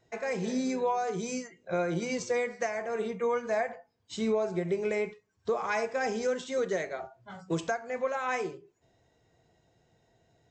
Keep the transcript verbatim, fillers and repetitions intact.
like a, he was he uh, he said that or he told that she was getting late, तो I का he और she हो जाएगा. मुश्ताक ने बोला I,